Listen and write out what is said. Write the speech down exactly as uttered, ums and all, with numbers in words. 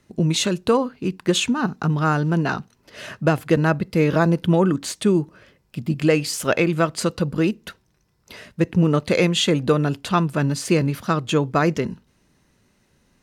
ומשאלתו התגשמה, אמרה האלמנה. בהפגנה בטהרן אתמול הוצתו דגלי ישראל וארצות הברית, ותמונותיהם של דונלד טראמפ והנשיא הנבחר ג'ו ביידן.